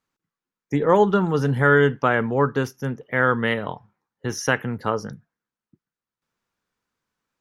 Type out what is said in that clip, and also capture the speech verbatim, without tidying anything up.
The earldom was inherited by a more distant heir male, his second cousin.